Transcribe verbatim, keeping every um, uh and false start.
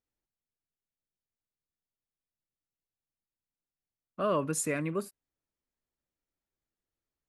اه بس يعني بص،